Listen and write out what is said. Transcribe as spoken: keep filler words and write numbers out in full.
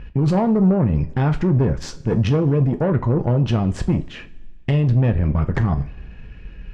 It was on the morning after this that Joe read the article on John's speech, and met him by the Common.